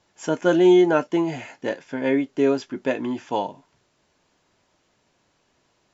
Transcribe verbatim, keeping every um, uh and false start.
Certainly nothing that fairy tales prepared me for.